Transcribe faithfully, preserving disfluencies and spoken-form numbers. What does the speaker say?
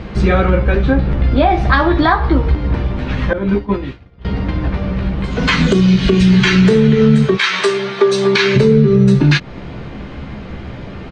See our culture? Yes, I would love to. Have a look on it.